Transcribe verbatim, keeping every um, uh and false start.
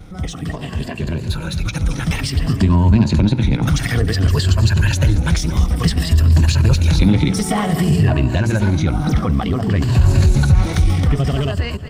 Eso mismo. Está aquí otra vez. Solo estoy buscando una galaxia. Digo, venga, si no se pejero. Vamos a dejarle peso en los huesos. Vamos a apurar hasta el máximo. Por eso necesito una sal de hostias. ¿Quién elegiría? La ventana de la televisión. Con Mariola Purey. ¿Qué pasa, Mariola?